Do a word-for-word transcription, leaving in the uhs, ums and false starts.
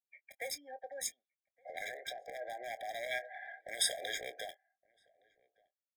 kteří ho tvoří. Vážení přátelé, dámy a pánové, jmenuji se Aleš Volka.